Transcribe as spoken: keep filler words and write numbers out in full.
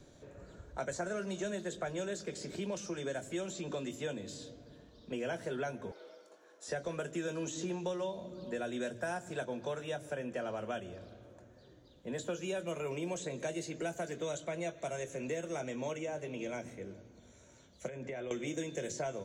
A pesar de los millones de españoles que exigimos su liberación sin condiciones, Miguel Ángel Blanco se ha convertido en un símbolo de la libertad y la concordia frente a la barbarie. En estos días nos reunimos en calles y plazas de toda España para defender la memoria de Miguel Ángel, frente al olvido interesado,